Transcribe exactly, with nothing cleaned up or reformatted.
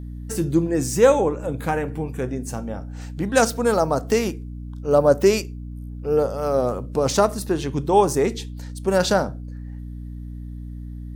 Este Dumnezeul în care îmi pun credința mea. Biblia spune la Matei, la Matei la, uh, șaptesprezece cu douăzeci, spune așa: